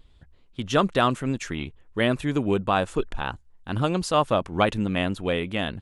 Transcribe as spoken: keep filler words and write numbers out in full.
He jumped down from the tree, ran through the wood by a footpath, and hung himself up right in the man's way again.